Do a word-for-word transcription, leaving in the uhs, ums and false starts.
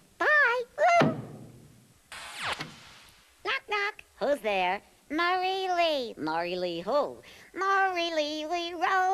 Bye. Woo. Knock, knock. Who's there? Marie Lee. Marie Lee who? Marie Lee, we roll.